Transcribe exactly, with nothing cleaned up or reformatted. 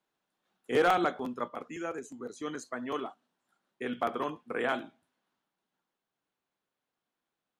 Era la contrapartida de su versión española, "El padrón real".